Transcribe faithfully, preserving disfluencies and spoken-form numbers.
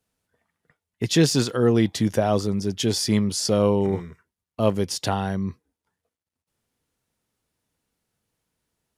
it just is early two thousands. It just seems so mm. of its time.